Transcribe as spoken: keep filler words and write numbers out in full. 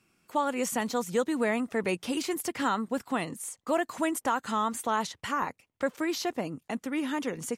Quality essentials you'll be wearing for vacations to come with Quince. Go to quince.com slash pack for free shipping and three sixty